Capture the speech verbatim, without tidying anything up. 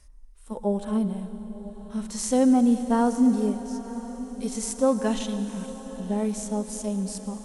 For aught I know, after so many thousand years, it is still gushing out of the very self-same spot.